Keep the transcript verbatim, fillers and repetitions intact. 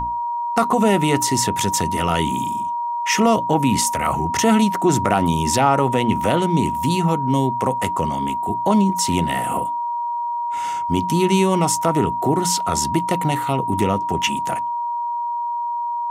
Takové věci se přece dělají. Šlo o výstrahu, přehlídku zbraní, zároveň velmi výhodnou pro ekonomiku, o nic jiného. Mitilio nastavil kurz a zbytek nechal udělat počítač.